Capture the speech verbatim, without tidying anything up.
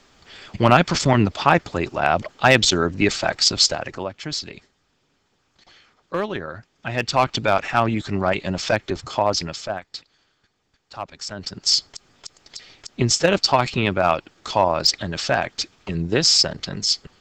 When I performed the pie plate lab, I observed the effects of static electricity. Earlier, I had talked about how you can write an effective cause and effect topic sentence. Instead of talking about cause and effect in this sentence,